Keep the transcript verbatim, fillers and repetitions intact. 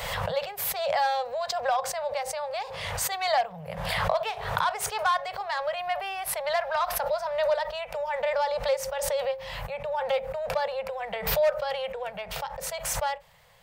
लेकिन से वो जो ब्लॉक्स हैं वो कैसे होंगे, सिमिलर होंगे। ओके, अब इसके बाद देखो मेमोरी में भी सिमिलर ब्लॉक, सपोज हमने बोला कि ये टू हंड्रेड वाली प्लेस पर सेव है, ये टू हंड्रेड टू पर, ये टू हंड्रेड फोर पर, ये टू हंड्रेड सिक्स पर,